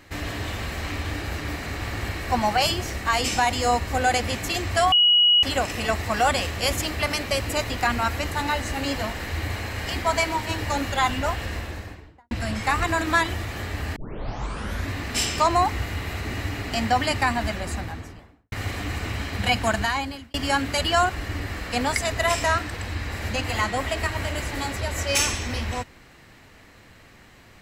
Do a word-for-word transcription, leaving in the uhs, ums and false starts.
Como veis, hay varios colores distintos. Deciros que los colores es simplemente estética, no afectan al sonido y podemos encontrarlo tanto en caja normal como en doble caja de resonancia. Recordad en el vídeo anterior que no se trata de que la doble caja de resonancia sea mejor